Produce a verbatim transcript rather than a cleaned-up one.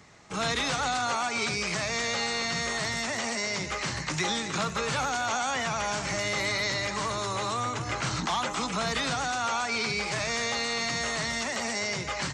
भर आई है, दिल घबराया है, वो आँख भर आई है।